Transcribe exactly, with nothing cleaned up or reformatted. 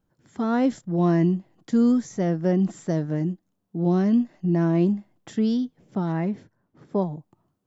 five one two seven seven one nine three five four.